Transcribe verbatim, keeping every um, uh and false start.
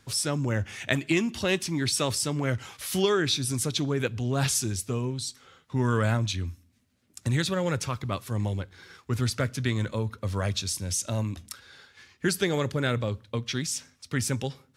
somewhere, and in planting yourself somewhere flourishes in such a way that blesses those who are around you. And here's what I want to talk about for a moment with respect to being an oak of righteousness. Um, here's the thing I want to point out about oak trees. It's pretty simple.